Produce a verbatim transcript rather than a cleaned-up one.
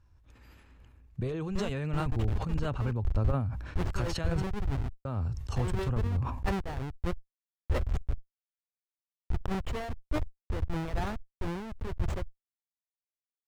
매일 혼자 여행을 하고 혼자 밥을 먹다가 같이 하는 사람과 더 좋더라고요.